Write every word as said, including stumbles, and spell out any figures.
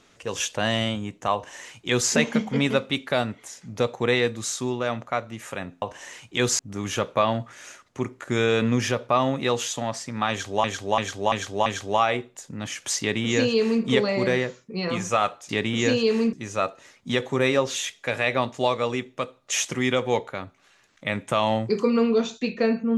que eles têm e tal. Eu sei que a comida picante da Coreia do Sul é um bocado diferente. Eu sei do Japão, porque no Japão eles são assim mais light, mais light, mais light nas especiarias. Sim, é muito e a leve. Coreia, yeah. Exato, especiarias, Sim, é muito... exato. E a Coreia eles carregam-te logo ali para te destruir a boca. Então, eu como não gosto de picante, não